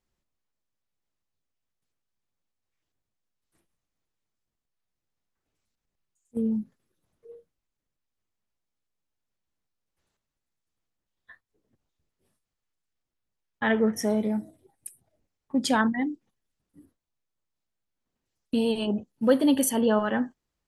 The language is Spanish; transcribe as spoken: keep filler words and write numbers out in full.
Sí. Algo serio. Escúchame, eh, voy a tener que salir ahora.